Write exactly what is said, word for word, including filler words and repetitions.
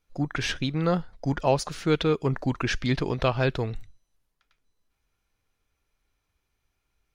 Gut geschriebene, gut ausgeführte und gut gespielte Unterhaltung.